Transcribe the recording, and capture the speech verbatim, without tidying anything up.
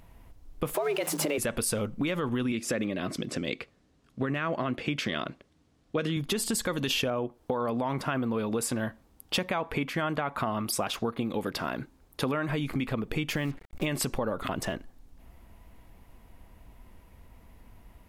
Before we get to today's episode, we have a really exciting announcement to make. We're now on Patreon. Whether you've just discovered the show or are a longtime and loyal listener, check out patreon.com slash working overtime to learn how you can become a patron and support our content.